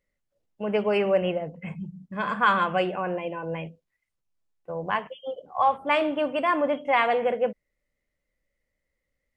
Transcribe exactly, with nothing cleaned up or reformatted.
मुझे कोई वो नहीं रहता है। हाँ हाँ हाँ, वही ऑनलाइन ऑनलाइन। तो बाकी ऑफलाइन क्योंकि ना मुझे ट्रैवल करके